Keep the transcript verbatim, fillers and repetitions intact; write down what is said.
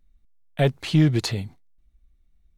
At puberty.